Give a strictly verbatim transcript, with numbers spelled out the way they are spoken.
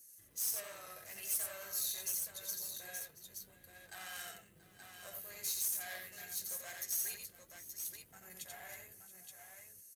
So any cells just just woke up. Um, hopefully she's tired enough to go back to sleep. Go back to sleep on the drive. On the drive.